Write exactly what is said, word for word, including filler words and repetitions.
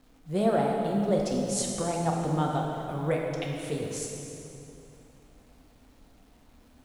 Vera and Letty sprang up the mother, erect and fierce.